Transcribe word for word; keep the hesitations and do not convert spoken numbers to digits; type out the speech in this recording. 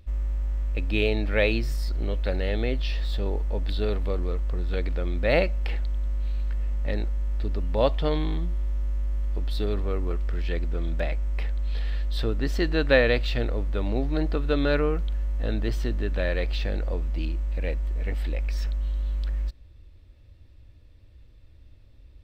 again rays, not an image, so observer will project them back, and to the bottom observer will project them back. So this is the direction of the movement of the mirror, and this is the direction of the red reflex.